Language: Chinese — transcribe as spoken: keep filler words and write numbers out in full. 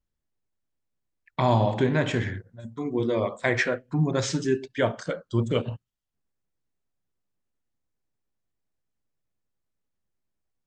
哦，对，那确实，那中国的开车，中国的司机比较特独特。